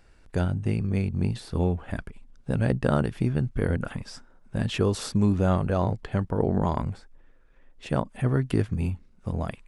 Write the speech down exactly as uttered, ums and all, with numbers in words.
God, they made me so happy that I doubt if even paradise, that shall smooth out all temporal wrongs, shall ever give me the like.